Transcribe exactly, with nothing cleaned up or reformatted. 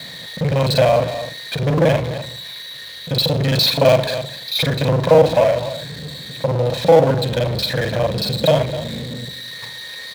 and goes out to the ring. This will be a swept circular profile. I'll roll forward to demonstrate how this is done.